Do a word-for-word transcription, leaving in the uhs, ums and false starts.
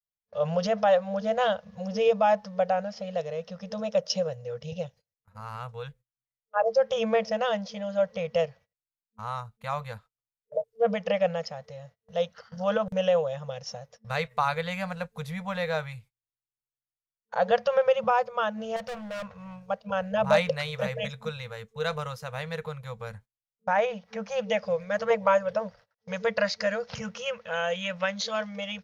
और मुझे प- मुझे ना मुझे ये बात बताना सही लग रहा है क्योंकि तुम एक अच्छे बंदे हो, ठीक है। हाँ हाँ बोल। हमारे जो टीममेट्स है ना, अंशिनोज और टेटर, हाँ क्या हो गया? वो तुम्हें बिट्रे करना चाहते हैं। लाइक वो लोग मिले हुए हैं हमारे साथ। भाई पागल है क्या? मतलब कुछ भी बोलेगा अभी? अगर तुम्हें मेरी बात माननी है तो ना, मत मानना भाई बट नहीं भाई, बिल्कुल नहीं भाई, पूरा भरोसा है भाई मेरे को उनके ऊपर। भाई क्योंकि देखो मैं तुम्हें एक बात बताऊं, मेरे पे ट्रस्ट करो क्योंकि अ, ये वंश और मेरी